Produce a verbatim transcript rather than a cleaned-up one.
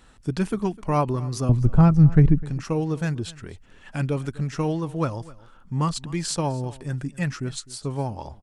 The difficult problems of the concentrated control of industry and of the control of wealth must be solved in the interests of all.